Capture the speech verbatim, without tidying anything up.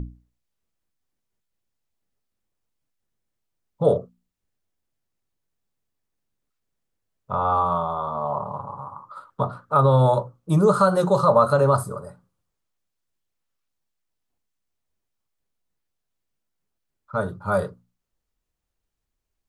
ほう。ああ。まあ、あの、犬派、猫派分かれますよね。はい、はい。